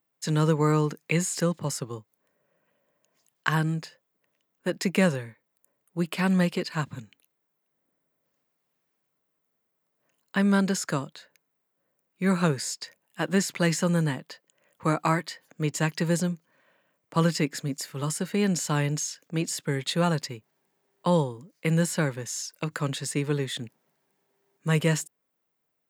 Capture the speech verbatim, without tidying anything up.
another world is still possible, and that together we can make it happen. I'm Manda Scott, your host at this place on the net where art meets activism, politics meets philosophy, and science meets spirituality, all in the service of conscious evolution. My guest